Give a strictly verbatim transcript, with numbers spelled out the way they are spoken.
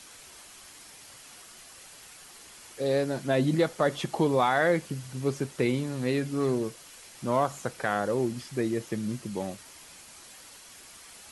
É, na, na ilha particular que você tem no meio do. Nossa, cara, oh, isso daí ia ser muito bom.